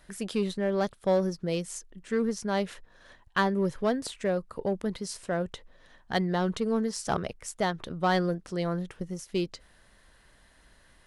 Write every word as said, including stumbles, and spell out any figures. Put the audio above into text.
executioner let fall his mace, drew his knife, and with one stroke opened his throat, and mounting on his stomach, stamped violently on it with his feet.